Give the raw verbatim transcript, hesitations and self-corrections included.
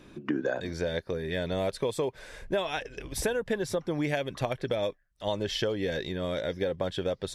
do that. Exactly. Yeah, no, that's cool. So now I, center pin is something we haven't talked about on this show yet. You know, I've got a bunch of episodes